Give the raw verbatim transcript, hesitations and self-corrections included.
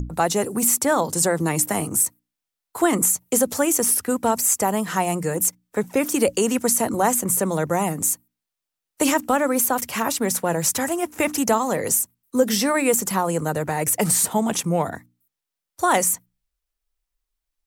budget, we still deserve nice things. Quince is a place to scoop up stunning high-end goods for fifty to eighty percent less than similar brands. They have buttery soft cashmere sweaters starting at fifty dollars, luxurious Italian leather bags, and so much more. Plus,